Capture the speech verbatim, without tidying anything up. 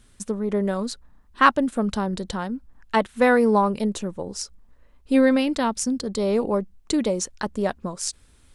as the reader knows, happened from time to time, at very long intervals. He remained absent a day or two days at the utmost.